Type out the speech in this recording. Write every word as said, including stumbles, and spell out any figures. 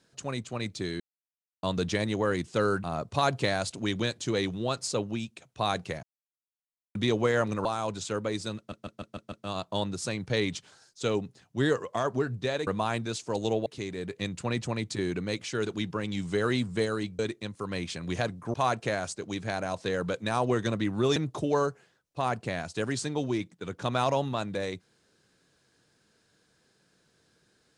twenty twenty-two, on the January third uh, podcast, we went to a once a week podcast. Be aware, I'm going to allow just so everybody's in, uh, uh, uh, on the same page. So we're our, we're dedicated, remind us for a little while in twenty twenty-two to make sure that we bring you very, very good information. We had podcasts that we've had out there, but now we're going to be really in core podcast every single week that'll come out on Monday.